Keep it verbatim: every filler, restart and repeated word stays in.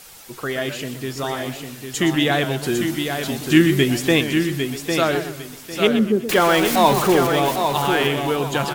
creation, design, to be able to, to, be able to do these things. Do these things. So, so him just going, oh cool, well, I will just